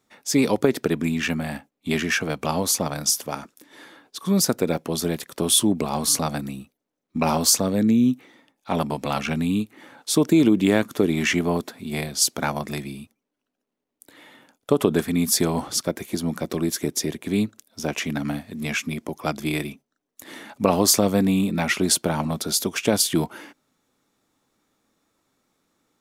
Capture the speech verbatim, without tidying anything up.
si opäť priblížime Ježišove blahoslavenstvá. Skúsme sa teda pozrieť, kto sú blahoslavení. Blahoslavení alebo blažení sú tí ľudia, ktorých život je spravodlivý. Toto definíciou z katechizmu katolíckej cirkvi začíname dnešný poklad viery. Blahoslavení našli správnu cestu k šťastiu.